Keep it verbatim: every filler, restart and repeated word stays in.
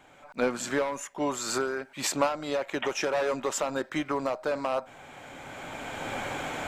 w związku z pismami, jakie docierają do sanepidu na temat